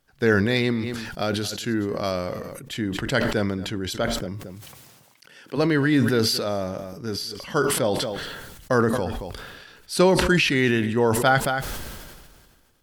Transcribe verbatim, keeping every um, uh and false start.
their name, uh, just to uh, to protect them and to respect them. But let me read this uh, this heartfelt article. So appreciated your fact